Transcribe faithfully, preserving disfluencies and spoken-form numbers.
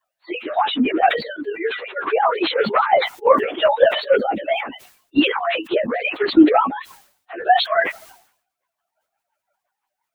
So you can watch new episodes of your favorite reality shows live, or binge old episodes on demand. Either way, get ready for some drama. And the best part,